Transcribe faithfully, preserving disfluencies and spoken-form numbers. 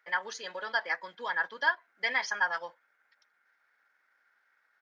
Nagusien borondatea kontuan hartuta, dena esanda dago.